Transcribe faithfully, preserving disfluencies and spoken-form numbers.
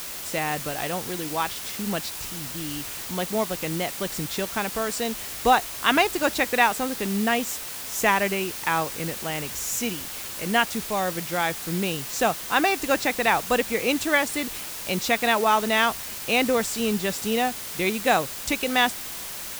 sad, but I don't really watch too much T V. I'm like more of like a Netflix and chill kind of person, but I might have to go check that out. Sounds like a nice Saturday out in Atlantic City and not too far of a drive for me. So I may have to go check that out. But if you're interested in checking out Wild and Out and or seeing Justina, there you go. Ticketmaster.